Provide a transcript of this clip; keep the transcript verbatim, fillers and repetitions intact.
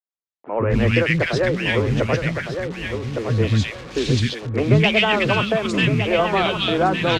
Molt bé, més tires cap allà i molt cap allà, cap allà i molt cap allà. Vinga, ja, què tal? Com estem? Sí, home, cridat del